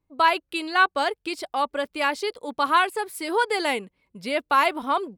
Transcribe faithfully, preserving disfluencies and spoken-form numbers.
bike किनला पर किछु अप्रत्याशित उपहारसभ सेहो देलनि जे पाबि हम